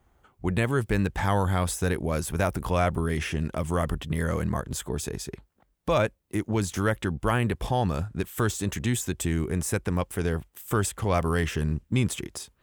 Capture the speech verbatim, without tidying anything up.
would never have been the powerhouse that it was without the collaboration of Robert De Niro and Martin Scorsese. But it was director Brian De Palma that first introduced the two and set them up for their first collaboration, Mean Streets.